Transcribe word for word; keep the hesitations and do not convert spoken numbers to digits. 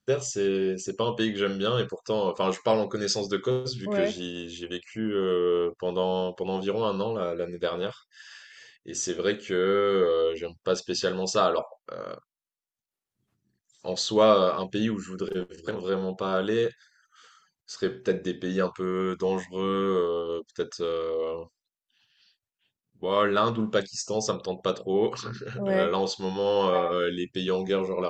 Terre, c'est c'est pas un pays que j'aime bien et pourtant, enfin, je parle en connaissance de cause vu que Ouais. j'y j'ai vécu euh, pendant pendant environ un an la- l'année dernière. Et c'est vrai que euh, j'aime pas spécialement ça. Alors, euh, en soi, un pays où je voudrais vraiment vraiment pas aller serait peut-être des pays un peu dangereux, euh, peut-être euh, bon, l'Inde ou le Pakistan, ça me tente pas trop. Euh, Ouais. Là, en ce moment, euh, les pays en guerre, genre